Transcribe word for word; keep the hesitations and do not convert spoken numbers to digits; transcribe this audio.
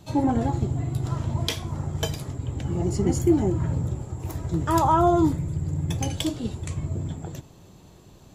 Kung malalaki. Galing si Destin ay. Aw, aw. That's okay.